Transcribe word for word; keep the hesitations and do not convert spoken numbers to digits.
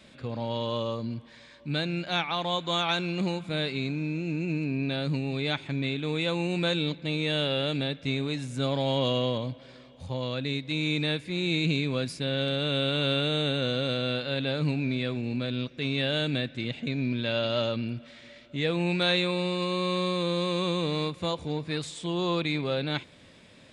إكرام من أعرض عنه فإنه يحمل يوم القيامة وزرا خالدين فيه وساء لهم يوم القيامة حملا يوم ينفخ في الصور ونحن